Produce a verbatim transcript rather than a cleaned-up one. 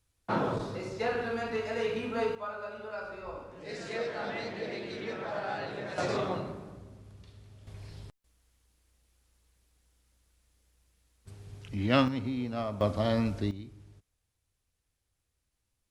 Es ciertamente elegible para la liberación. Es ciertamente elegible para la liberación. Yam hina bhatanti